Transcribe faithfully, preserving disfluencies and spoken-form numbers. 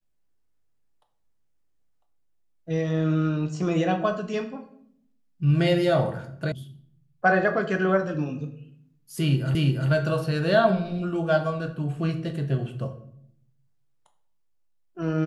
Em, si me dieran cuánto tiempo, Media hora. Tres. para ir a cualquier lugar del mundo. Sí, sí, retrocede a un lugar donde tú fuiste que te gustó. Mm,